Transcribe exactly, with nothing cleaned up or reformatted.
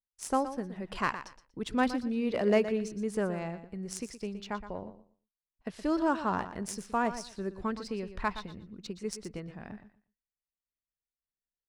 Sultan, her cat, which might have mewed Allegri's Miserere in the Sixtine Chapel, had filled her heart and sufficed for the quantity of passion which existed in her.